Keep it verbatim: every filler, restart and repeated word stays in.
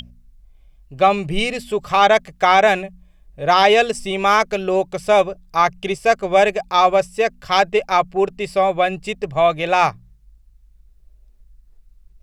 गम्भीर सुखाड़क कारण रायलसीमाक लोकसभ आ कृषक वर्ग आवश्यक खाद्य आपूर्तिसँ वञ्चित भऽ गेलाह।